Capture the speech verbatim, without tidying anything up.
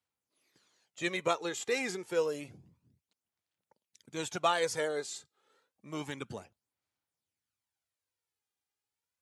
Jimmy Butler stays in Philly. Does Tobias Harris move into play?